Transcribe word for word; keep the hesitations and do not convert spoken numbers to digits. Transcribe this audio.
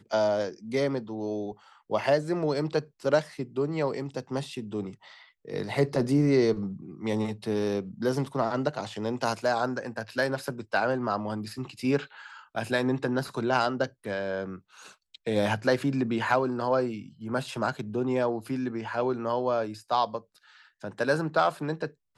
تبقى جامد و وحازم، وإمتى ترخّي الدنيا، وإمتى تمشّي الدنيا. الحتّة دي يعني ت لازم تكون عندك، عشان أنت هتلاقي عند أنت هتلاقي نَفْسك بتتعامل مع مهندسين كتير، وهتلاقي إن أنت الناس كلّها عندك آمم آآ هتلاقي في اللي بيحاول إن هو ي يمشّي معاك الدنيا، وفي اللي بيحاول إن هو يستعبط، فأنت لازم تعرف إن أنت